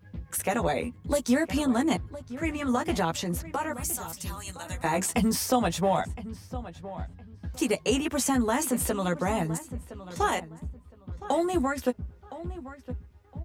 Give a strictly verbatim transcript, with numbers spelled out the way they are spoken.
Getaway, like European linen, like premium luggage options, buttery soft Italian leather bags, and so much more. And so much more. fifty to eighty percent less than similar brands. Plus, only works with only works with